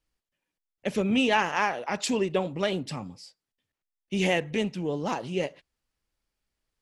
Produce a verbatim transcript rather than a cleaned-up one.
And for me, I, I, I truly don't blame Thomas. He had been through a lot. He had,